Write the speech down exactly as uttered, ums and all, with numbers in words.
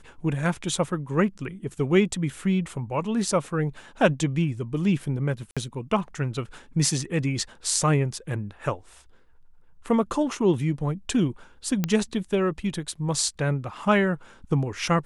would have to suffer greatly if the way to be freed from bodily suffering had to be the belief in the metaphysical doctrines of Missus Eddy's Science and Health. From a cultural viewpoint, too, suggestive therapeutics must stand the higher, the more sharply